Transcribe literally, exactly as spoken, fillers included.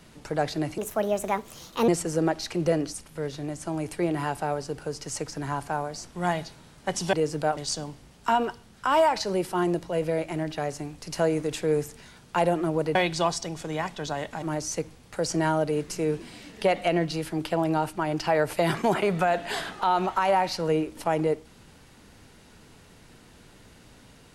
production, I think. It's forty years ago. And this is a much condensed version. It's only three and a half hours as opposed to six and a half hours. Right. That's what it is about, I assume. Um, I actually find the play very energizing, to tell you the truth. I don't know what it is. Very exhausting for the actors. I, I... My sick personality to get energy from killing off my entire family, but um, I actually find it